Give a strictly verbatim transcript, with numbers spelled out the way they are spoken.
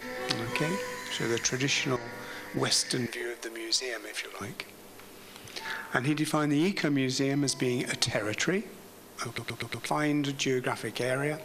Okay, so the traditional Western view of the museum, if you like. And he defined the eco-museum as being a territory, a defined geographic area,